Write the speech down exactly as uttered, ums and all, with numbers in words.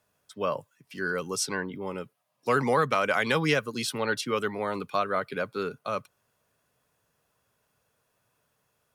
as well. If you're a listener and you want to learn more about it, I know we have at least one or two other more on the PodRocket epi- uh,